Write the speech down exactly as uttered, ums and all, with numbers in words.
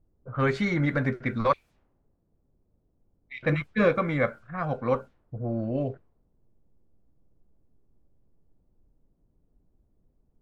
เฮอร์ชี่มีเป็นสิบสิบรสสนิกเกอร์ก็มีแบบห้าหกรสโอ้โห